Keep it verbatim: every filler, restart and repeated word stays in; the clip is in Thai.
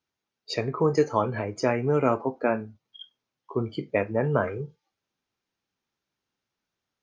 ฉันควรจะถอนหายใจเมื่อเราพบกัน คุณคิดแบบนั้นไหม